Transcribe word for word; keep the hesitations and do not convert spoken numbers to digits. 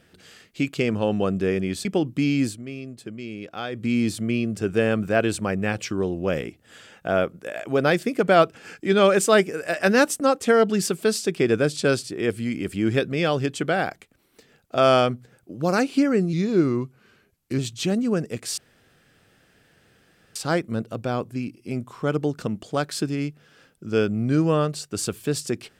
He came home one day and he's, people bees mean to me, I bees mean to them. That is my natural way. Uh, when I think about, you know, it's like, and that's not terribly sophisticated. That's just, if you if you hit me, I'll hit you back. Um, what I hear in you is genuine excitement about the incredible complexity, the nuance, the sophistication